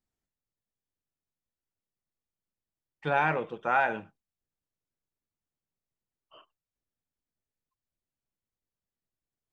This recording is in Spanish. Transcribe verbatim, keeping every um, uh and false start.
Claro, total.